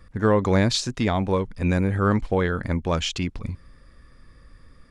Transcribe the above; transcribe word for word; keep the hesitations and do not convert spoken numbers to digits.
The girl glanced at the envelope and then at her employer and blushed deeply.